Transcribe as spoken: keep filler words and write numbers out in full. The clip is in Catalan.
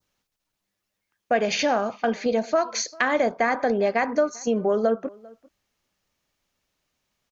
Per això, el Firefox ha heretat el llegat del símbol del programa.